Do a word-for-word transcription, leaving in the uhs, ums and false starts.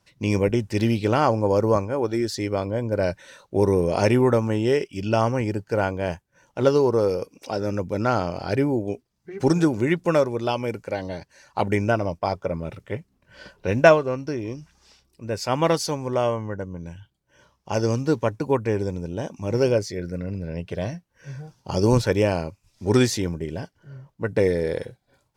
நீங்கள் படி தெரிவிக்கலாம், அவங்க வருவாங்க, உதவி செய்வாங்கங்கிற ஒரு அறிவுடைமையே இல்லாமல் இருக்கிறாங்க. அல்லது ஒரு அது ஒன்று பண்ணா அறிவு புரிஞ்சு விழிப்புணர்வு இல்லாமல் இருக்கிறாங்க அப்படின்னு தான் நம்ம பார்க்குற மாதிரி இருக்குது. ரெண்டாவது வந்து இந்த சமரசம் உலாவமிடம் என்ன, அது வந்து பட்டுக்கோட்டை எழுதுனதில்லை, மருதகாசி எழுதுனன்னு நினைக்கிறேன். அதுவும் சரியாக உறுதி செய்ய முடியல. பட்டு